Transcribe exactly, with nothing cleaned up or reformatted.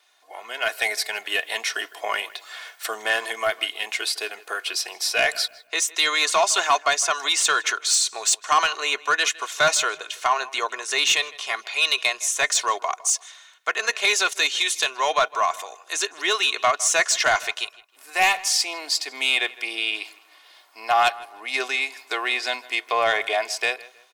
woman. I think it's going to be an entry point for men who might be interested in purchasing sex. His theory is also held by some researchers, most prominently a British professor that founded the organization Campaign Against Sex Robots. But in the case of the Houston robot brothel, is it really about sex trafficking? That seems to me to be not really the reason people are against it.